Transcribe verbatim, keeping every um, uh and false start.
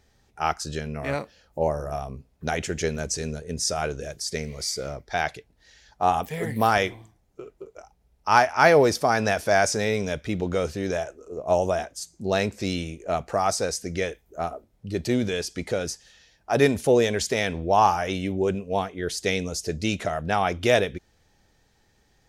oxygen or yep. or um, nitrogen that's in the inside of that stainless uh, packet. Uh, Very my, cool. I I always find that fascinating that people go through that all that lengthy uh, process to get uh, get to this, because I didn't fully understand why you wouldn't want your stainless to decarb. Now I get it.